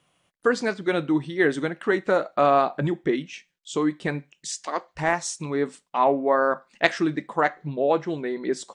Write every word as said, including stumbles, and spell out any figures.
First thing that we're going to do here is we're going to create a, uh, a new page so we can start testing with our, actually the correct module name is